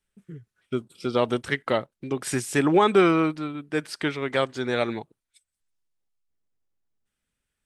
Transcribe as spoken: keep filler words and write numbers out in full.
Ce, ce genre de truc, quoi. Donc c'est c'est loin de, de- d'être ce que je regarde généralement.